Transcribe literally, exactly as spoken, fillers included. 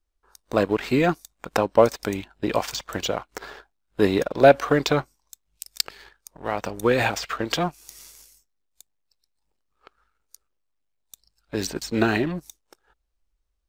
labelled here, but they'll both be the office printer. The lab printer, or rather warehouse printer, is its name,